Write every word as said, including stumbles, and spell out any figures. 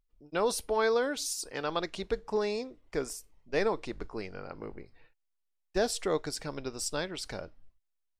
no spoilers, and I'm going to keep it clean because they don't keep it clean in that movie. Deathstroke is coming to the Snyder's Cut.